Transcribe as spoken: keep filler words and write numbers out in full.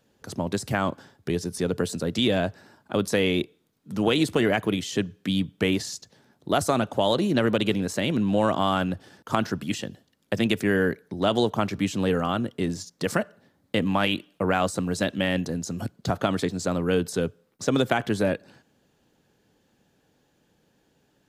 a small discount because it's the other person's idea. I would say the way you split your equity should be based less on equality and everybody getting the same and more on contribution. I think if your level of contribution later on is different, it might arouse some resentment and some tough conversations down the road. So some of the factors that